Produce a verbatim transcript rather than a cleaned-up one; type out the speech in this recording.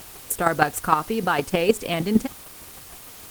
Starbucks coffee by taste and intent.